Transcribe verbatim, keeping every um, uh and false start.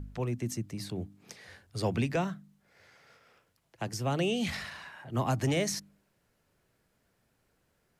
politici tí sú z obliga, takzvaný. No a dnes